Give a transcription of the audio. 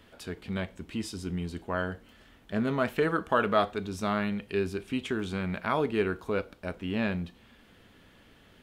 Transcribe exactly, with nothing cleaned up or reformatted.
to connect the pieces of music wire. And then my favorite part about the design is it features an alligator clip at the end.